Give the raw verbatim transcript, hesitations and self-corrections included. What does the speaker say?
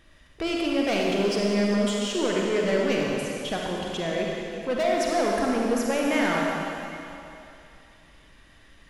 Speaking of angels, and you're most sure to hear their wings, chuckled Jerry, for there's Will coming this way now.